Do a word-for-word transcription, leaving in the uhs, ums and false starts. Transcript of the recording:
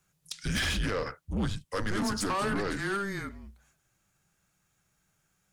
Yeah, well, I mean, they that's were exactly tired right. of carrying